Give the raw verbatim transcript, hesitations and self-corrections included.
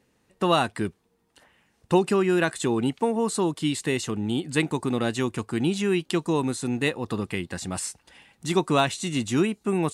ットワーク。東京有楽町日本放送キーステーションに全国のラジオ局にじゅういっきょくを結んでお届けいたします。時刻はしちじじゅういっぷんを